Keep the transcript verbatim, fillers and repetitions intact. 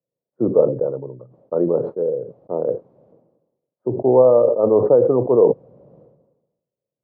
スーパーみたいなものがありまして、はい、そこはあの最初の頃